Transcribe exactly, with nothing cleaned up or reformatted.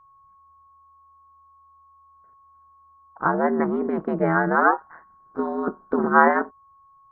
अगर नहीं लेके गया ना तो तुम्हारा